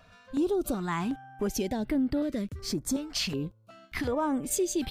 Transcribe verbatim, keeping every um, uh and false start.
一路走来，我学到更多的是坚持，渴望细细